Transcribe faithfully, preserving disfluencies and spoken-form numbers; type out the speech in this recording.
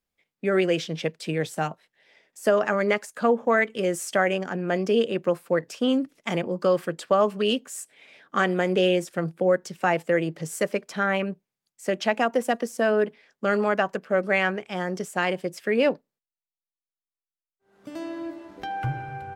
your relationship to yourself. So our next cohort is starting on Monday, April fourteenth, and it will go for twelve weeks on Mondays from four to five thirty Pacific time. So check out this episode, learn more about the program, and decide if it's for you.